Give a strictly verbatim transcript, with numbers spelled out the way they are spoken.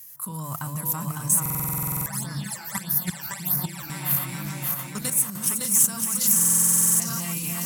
Cool, underfanas. Listen, thank you so much.